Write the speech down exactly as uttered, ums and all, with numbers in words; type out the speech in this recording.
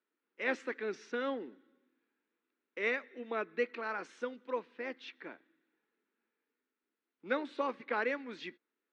Esta canção é uma declaração profética. Não só ficaremos de